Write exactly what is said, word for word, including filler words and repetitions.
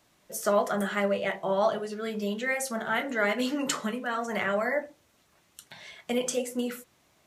salt on the highway at all. It was really dangerous when I'm driving twenty miles an hour and it takes me